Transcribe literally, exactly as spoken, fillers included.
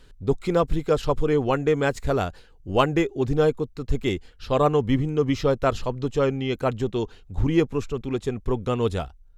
দক্ষিণ আফ্রিকা সফরে one day match খেলা, ওয়ানডে অধিনায়কত্ব থেকে সরানো বিভিন্ন বিষয়ে তার শব্দচয়ন নিয়ে কার্যত ঘুরিয়ে প্রশ্ন তুলেছেন প্রজ্ঞান ওঝা